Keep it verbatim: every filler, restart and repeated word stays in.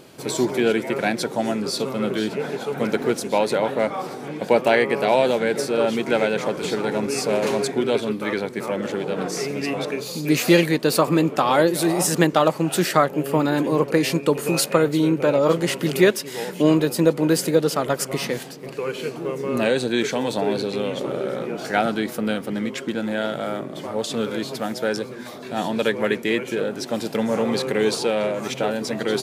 versucht, wieder richtig reinzukommen. Das hat dann natürlich aufgrund der kurzen Pause auch ein paar Tage gedauert, aber jetzt äh, mittlerweile schaut das schon wieder ganz, äh, ganz gut aus und wie gesagt, ich freue mich schon wieder, wenn es losgeht. Wie schwierig wird das auch mental? Also ist es mental auch umzuschalten von einem europäischen Top-Fußball, wie ihn bei der Euro gespielt wird und jetzt in der Bundesliga das Alltagsgeschäft? Naja, ist natürlich schon was anderes. Also, äh, klar, natürlich von den, von den Mitspielern her äh, hast du natürlich zwangsweise eine andere Qualität. Das Ganze drumherum ist größer, die Stadien sind größer.